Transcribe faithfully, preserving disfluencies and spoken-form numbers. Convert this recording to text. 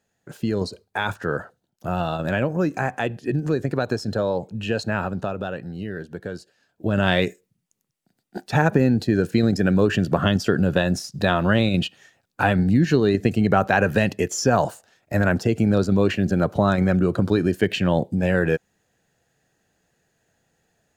feels after. Um, and I don't really, I, I didn't really think about this until just now. I haven't thought about it in years, because when I tap into the feelings and emotions behind certain events downrange, I'm usually thinking about that event itself. And then I'm taking those emotions and applying them to a completely fictional narrative.